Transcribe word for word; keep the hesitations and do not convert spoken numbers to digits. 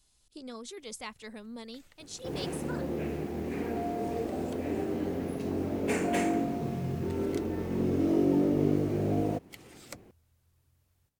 He knows you're just after her money, and she makes fun.